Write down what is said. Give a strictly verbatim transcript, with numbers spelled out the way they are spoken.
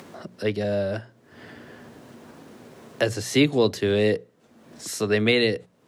like a as a sequel to it. So they made it